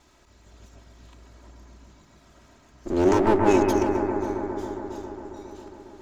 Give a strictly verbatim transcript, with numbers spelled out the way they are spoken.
Не могу выйти.